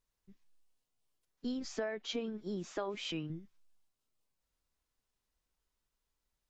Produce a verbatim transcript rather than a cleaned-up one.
E searching 亦搜寻